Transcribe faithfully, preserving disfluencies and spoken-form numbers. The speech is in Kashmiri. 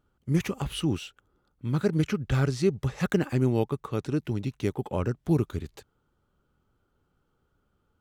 مےٚ چھ افسوس، مگر مےٚ چھ ڈر ز بہٕ ہیٚکہٕ نہٕ امہ موقعہٕ خٲطرٕ تہنٛدِ کیکُک آرڈر پورٕ کٔرتھ۔